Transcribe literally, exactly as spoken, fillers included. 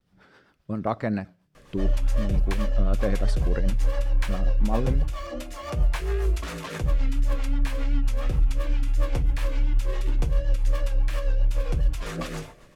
on rakennettu niin kuin, ä, tehdaskurin ä, mallilla.